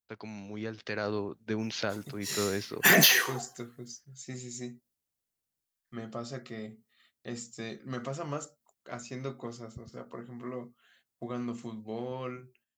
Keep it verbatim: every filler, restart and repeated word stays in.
Está como muy alterado de un salto y todo eso. Justo, justo. Sí, sí, sí. Me pasa que, este, me pasa más haciendo cosas, o sea, por ejemplo, jugando fútbol,